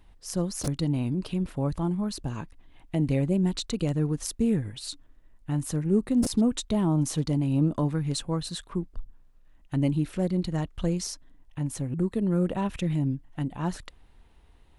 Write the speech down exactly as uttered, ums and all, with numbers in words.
So Sir Daname came forth on horseback, and there they met together with spears. And Sir Lucan smote down Sir Daname over his horse's croup. And then he fled into that place, and Sir Lucan rode after him, and asked